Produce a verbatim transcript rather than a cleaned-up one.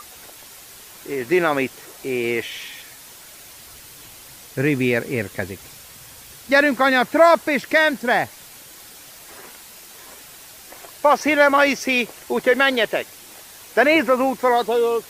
és Dinamit, és Rivier érkezik. Gyerünk anya, Trapp és Kentre! Passzire ma iszi, úgyhogy menjetek! De nézd az útvonalat,